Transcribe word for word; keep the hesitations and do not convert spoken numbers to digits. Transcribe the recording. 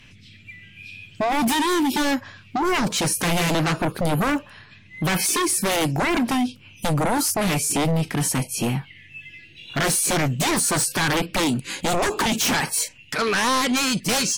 Но деревья молча стояли вокруг него во всей своей гордой и грустной осенней красоте. Рассердился старый пень, и ну кричать: «Кланяйтесь